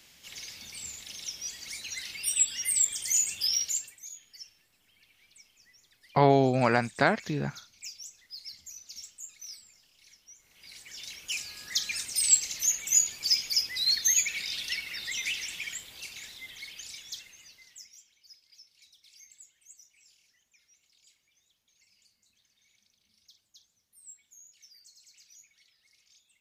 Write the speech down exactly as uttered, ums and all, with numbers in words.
O la Antártida.